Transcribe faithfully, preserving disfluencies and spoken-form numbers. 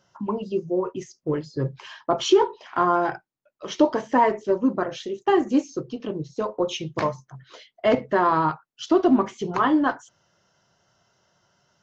мы его используем. Вообще, что касается выбора шрифта, здесь с субтитрами все очень просто. Это что-то максимально